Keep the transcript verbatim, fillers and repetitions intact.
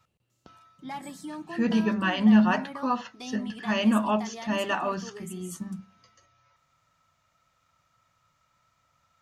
Für die Gemeinde Radkov sind keine Ortsteile ausgewiesen.